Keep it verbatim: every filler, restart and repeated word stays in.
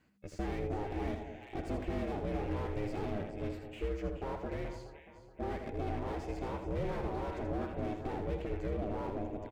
It's saying that, hey, it's okay that we don't have these other, these future properties, right? And the U S is not, we have a lot to work with, but we can do a lot with